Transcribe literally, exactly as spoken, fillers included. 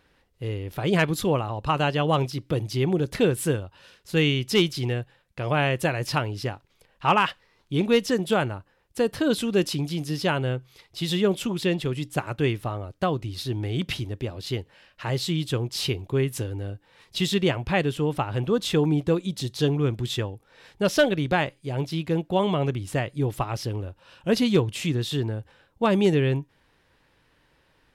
诶，反应还不错啦，哦，怕大家忘记本节目的特色，所以这一集呢，赶快再来唱一下。好啦，言归正传啦，在特殊的情境之下呢，其实用触身球去砸对方啊，到底是没品的表现，还是一种潜规则呢？其实两派的说法，很多球迷都一直争论不休。那上个礼拜，洋基跟光芒的比赛又发生了，而且有趣的是呢，外面的人